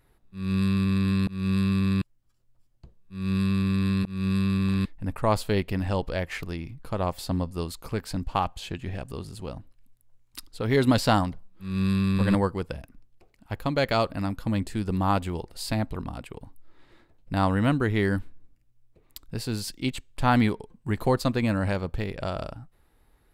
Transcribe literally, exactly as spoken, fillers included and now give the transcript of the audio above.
And the crossfade can help actually cut off some of those clicks and pops should you have those as well. So here's my sound. We're going to work with that. I come back out and I'm coming to the module, the sampler module. Now remember here, this is each time you record something in or have a pay, uh,